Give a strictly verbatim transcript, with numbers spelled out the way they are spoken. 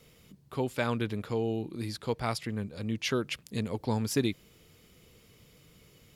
co-founded and co he's co-pastoring a, a new church in Oklahoma City.